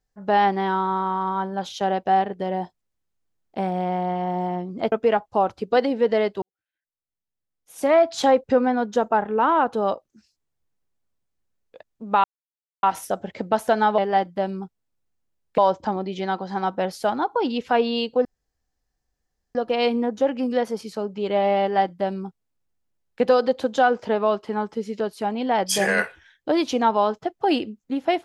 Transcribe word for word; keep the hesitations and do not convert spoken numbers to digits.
bene a lasciare perdere eh, i propri rapporti. Poi devi vedere tu. Se ci hai più o meno già parlato, basta, perché basta una volta l'Eddem, volta mo dici una cosa a una persona, poi gli fai quello che in gergo inglese si suol dire l'Eddem, che te l'ho detto già altre volte in altre situazioni, Sì. l'Eddem. Lo dici una volta e poi gli fai